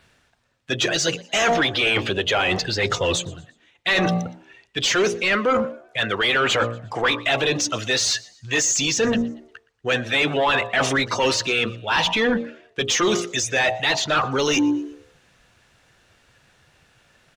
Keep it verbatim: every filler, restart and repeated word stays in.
The Giants, like every game for the Giants is a close one. And the truth, Amber, and the Raiders are great evidence of this this season when they won every close game last year. The truth is that that's not really